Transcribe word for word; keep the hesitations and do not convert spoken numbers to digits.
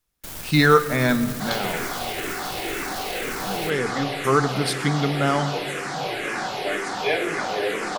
Here and now. By the way, have you heard of this kingdom now?